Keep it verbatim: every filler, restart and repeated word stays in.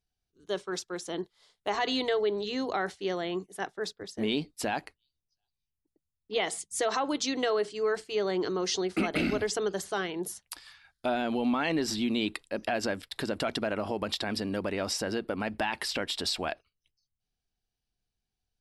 the first person, but how do you know when you are feeling, is that first person? Me, Zach? Yes. So how would you know if you were feeling emotionally flooded? What are some of the signs? Uh, well, mine is unique as I've, because I've talked about it a whole bunch of times and nobody else says it, but my back starts to sweat.